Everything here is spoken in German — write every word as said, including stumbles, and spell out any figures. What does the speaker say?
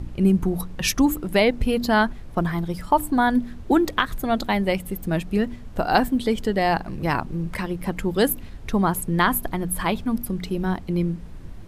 In dem Buch Stuf-Welpeter von Heinrich Hoffmann und achtzehnhundertdreiundsechzig zum Beispiel veröffentlichte der ja, Karikaturist Thomas Nast eine Zeichnung zum Thema in dem